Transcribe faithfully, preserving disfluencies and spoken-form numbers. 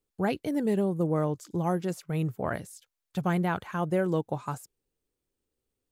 right in the middle of the world's largest rainforest, to find out how their local hospital